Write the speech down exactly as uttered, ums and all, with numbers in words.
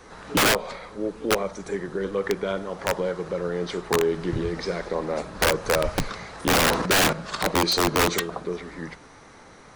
Well, we'll, we'll have to take a great look at that, and I'll probably have a better answer for you, give you exact on that. But uh, you know, that obviously those are those are huge.